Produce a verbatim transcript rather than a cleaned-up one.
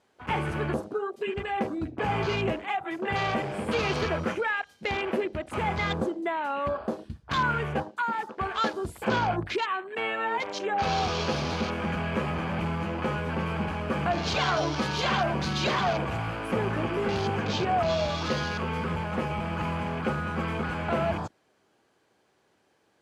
S for the spoofing of every baby and every man. C is for the crap things we pretend not to know. O is for Osborne, Uncle Smoke, and Mirror Joe. A joke, joke, joke. Smoke and Mirror Joe.